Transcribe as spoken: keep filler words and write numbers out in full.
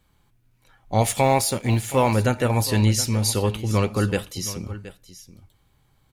En France, une forme d'interventionnisme se retrouve dans le colbertisme.